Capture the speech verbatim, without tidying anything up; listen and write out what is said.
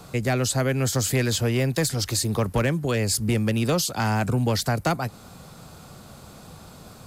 Eh, ya lo saben nuestros fieles oyentes, los que se incorporen, pues bienvenidos a Rumbo Startup.